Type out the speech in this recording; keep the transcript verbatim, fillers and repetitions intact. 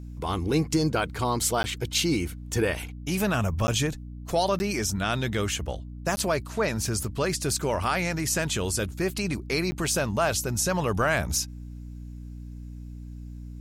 on linkedin.com slash achieve today. Even on a budget, quality is non-negotiable. That's why Quince is the place to score high-end essentials at fifty to eighty percent less than similar brands.